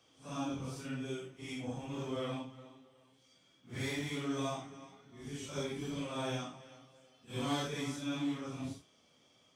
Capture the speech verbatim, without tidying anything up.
president T Muhammad വേണം, വേദിയിലുള്ള വിശിഷ്ട വ്യക്തിത്വങ്ങളായ ജമാഅത്തെ ഇസ്ലാമിയുടെ